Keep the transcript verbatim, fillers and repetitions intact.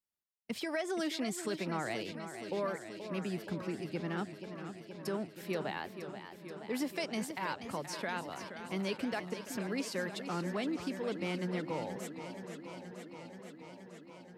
If your resolution is slipping already, or maybe you've completely given up, don't feel bad. There's a fitness app called Strava, and they conducted some research on when people abandon their goals.